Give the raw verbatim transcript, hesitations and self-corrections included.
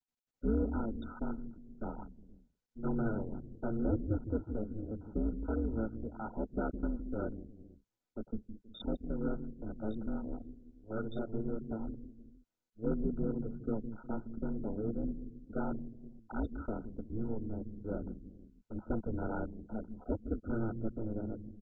We are trust God. Number one, the latest decision is seen pretty risky. I hope that sounds good. But to check the risk, that doesn't matter. Where does that leave you with God? Will you be able to still trust Him, believe Him? God, I trust that You will make good from something that I had hoped to turn out differently than it